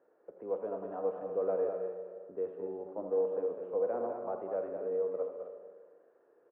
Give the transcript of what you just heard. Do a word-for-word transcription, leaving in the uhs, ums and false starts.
activos denominados en dólares de su fondo soberano, va a tirar entre otras